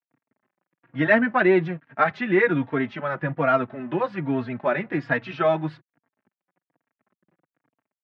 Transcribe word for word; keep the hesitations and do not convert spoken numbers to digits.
Guilherme Parede, artilheiro do Coritiba na temporada com doze gols em quarenta e sete jogos,